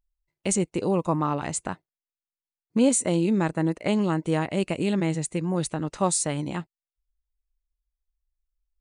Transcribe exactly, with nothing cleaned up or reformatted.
esitti ulkomaalaista. Mies ei ymmärtänyt englantia eikä ilmeisesti muistanut Hosseinia.